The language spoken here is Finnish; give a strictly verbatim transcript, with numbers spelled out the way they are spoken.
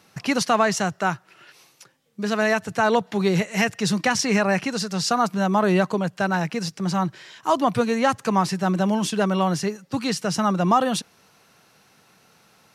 Kiitos Taava Isä, että me saa vielä jättää tämä loppukin hetki sun käsi, Herra. Ja kiitos, että sanat, mitä Marjo jakoi meille tänään. Ja kiitos, että mä saan auttamaan pyönkin jatkamaan sitä, mitä mun sydämellä on. Se tuki sitä sanaa, mitä Marjon